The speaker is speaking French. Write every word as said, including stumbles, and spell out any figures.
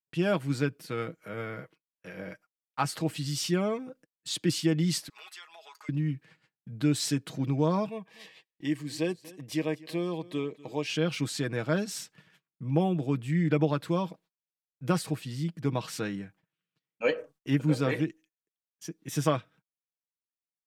Pierre, vous êtes, heu heu heu, astrophysicien, spécialiste mondialement reconnu de ces trous noirs et vous êtes directeur de recherche au C N R S, membre du laboratoire d'astrophysique de Marseille Oui, et tout à vous fait. avez c'est c'est ça?